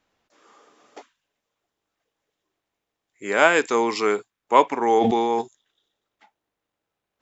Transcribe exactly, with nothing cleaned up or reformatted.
я это уже попробовал